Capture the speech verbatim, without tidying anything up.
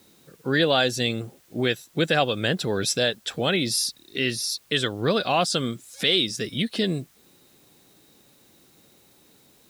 realizing with with the help of mentors that twenties is is a really awesome phase that you can